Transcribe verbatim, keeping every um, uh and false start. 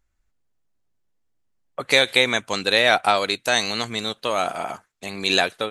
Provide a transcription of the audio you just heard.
Ok, ok, me pondré a- ahorita en unos minutos a, a- en mi laptop